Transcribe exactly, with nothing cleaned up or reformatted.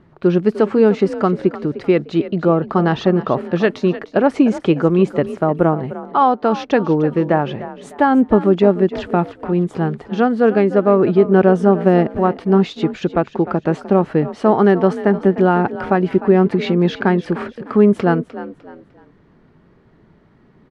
którzy wycofują się z konfliktu, twierdzi Igor Konaszenkow, rzecznik rosyjskiego Ministerstwa Obrony. Oto szczegóły wydarzeń. Stan powodziowy trwa w Queensland. Rząd zorganizował jednorazowe płatności w przypadku katastrofy. Są one dostępne dla kwalifikujących się mieszkańców Queensland.